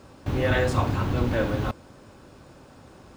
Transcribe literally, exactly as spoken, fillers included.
มีอะไรสอบถามเพิ่มเติมไหมครับ